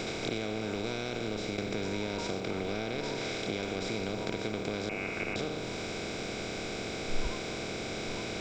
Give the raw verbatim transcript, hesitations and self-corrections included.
ir a un lugar, los siguientes días a otros lugares y algo así, ¿no? Creo que no puede ser.